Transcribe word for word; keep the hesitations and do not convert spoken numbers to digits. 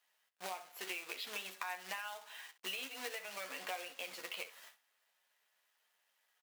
one to do, which means I'm now leaving the living room and going into the kitchen.